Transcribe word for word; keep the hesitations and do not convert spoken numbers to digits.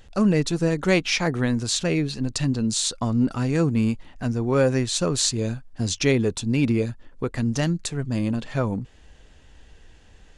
Only to their great chagrin the slaves in attendance on Ione and the worthy Sosia, as jailer to Nidia, were condemned to remain at home.